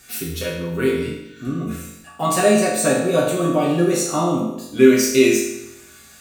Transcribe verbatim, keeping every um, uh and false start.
in general, really. Mm. On today's episode, we are joined by Lewis Arnold. Lewis is